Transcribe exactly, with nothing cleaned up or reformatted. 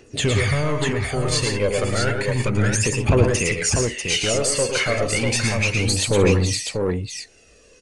To her reporting of American domestic politics, she also covered international stories.